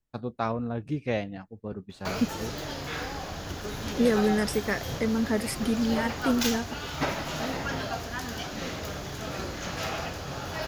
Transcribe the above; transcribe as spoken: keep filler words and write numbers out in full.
satu tahun lagi kayaknya aku baru bisa lulus. Iya benar sih Kak, emang harus diniatin ya Kak.